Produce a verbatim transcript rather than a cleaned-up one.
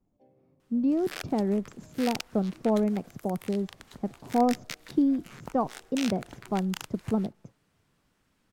New tariffs slapped on foreign exporters have caused key stock index funds to plummet.